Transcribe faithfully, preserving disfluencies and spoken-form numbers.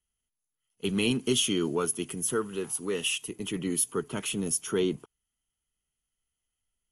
A main issue was the Conservatives' wish to introduce protectionist trade policies.